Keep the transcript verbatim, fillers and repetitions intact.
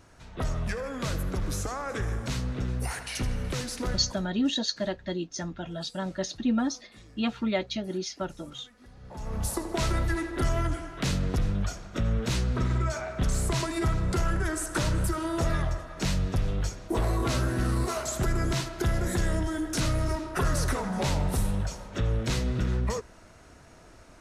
Els tamarius es caracteritzen per les branques primes i el fullatge gris verdós.